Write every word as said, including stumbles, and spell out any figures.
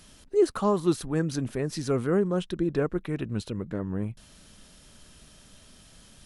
These causeless whims and fancies are very much to be deprecated, Mister Montgomery.